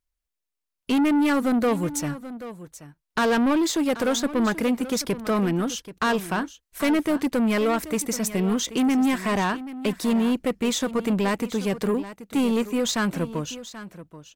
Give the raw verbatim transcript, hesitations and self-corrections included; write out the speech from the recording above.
Είναι μια οδοντόβουρτσα. Αλλά μόλις ο γιατρός απομακρύνθηκε σκεπτόμενος, α, φαίνεται ότι το μυαλό αυτής της ασθενούς είναι μια χαρά, εκείνη είπε πίσω από την πλάτη του γιατρού, τι ηλίθιος άνθρωπος.